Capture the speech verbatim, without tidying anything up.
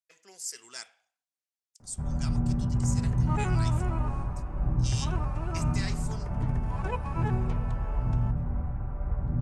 ejemplo, un celular. Supongamos que tú te quisieras comprar un iPhone y este iPhone